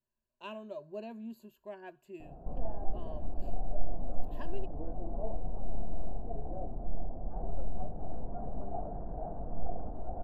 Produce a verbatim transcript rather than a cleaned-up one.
I don't know, whatever you subscribe to. Um, how many?